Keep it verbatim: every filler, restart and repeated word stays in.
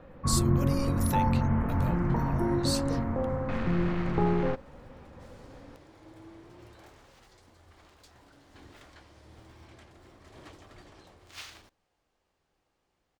So what do you think about Mars?